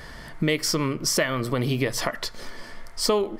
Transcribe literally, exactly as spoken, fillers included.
make some sounds when he gets hurt. So